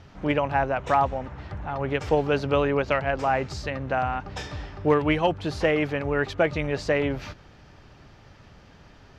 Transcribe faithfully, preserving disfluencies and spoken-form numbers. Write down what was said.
We don't have that problem. Uh, we get full visibility with our headlights, and uh, we're, we hope to save, and we're expecting to save